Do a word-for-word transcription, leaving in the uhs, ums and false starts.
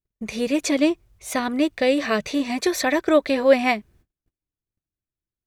धीरे चलें। सामने कई हाथी हैं जो सड़क रोके हुए हैं।